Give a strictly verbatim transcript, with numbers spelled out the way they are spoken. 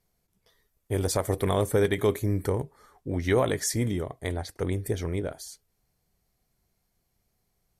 El desafortunado Federico V huyó al exilio en las Provincias Unidas.